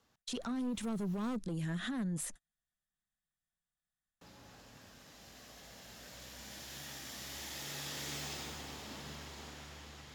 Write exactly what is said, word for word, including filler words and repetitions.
She eyed rather wildly her hands.